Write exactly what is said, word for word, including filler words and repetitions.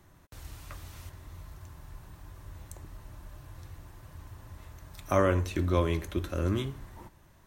Aren't you going to tell me?